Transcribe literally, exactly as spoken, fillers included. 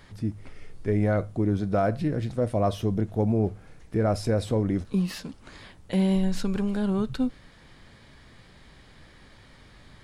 Se tenha curiosidade, a gente vai falar sobre como ter acesso ao livro. Isso. É sobre um garoto